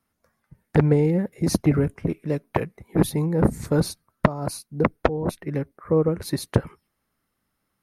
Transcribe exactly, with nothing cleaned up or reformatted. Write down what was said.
The mayor is directly elected using a first-past-the-post electoral system.